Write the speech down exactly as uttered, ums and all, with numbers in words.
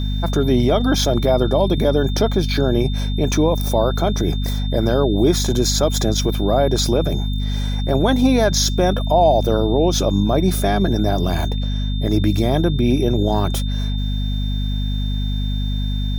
After the younger son gathered all together and took his journey into a far country, and there wasted his substance with riotous living. And when he had spent all, there arose a mighty famine in that land, and he began to be in want.